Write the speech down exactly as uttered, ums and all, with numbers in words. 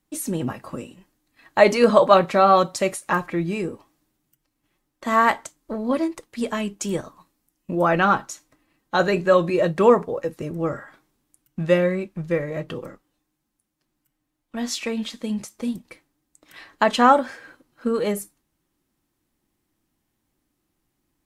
Kiss me, my queen. I do hope our child takes after you. That wouldn't be ideal. Why not? I think they'll be adorable if they were. Very, very adorable. What a strange thing to think. A child who is